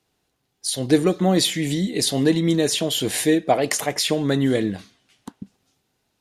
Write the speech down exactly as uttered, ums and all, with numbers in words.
Son développement est suivi et son élimination se fait par extraction manuelle.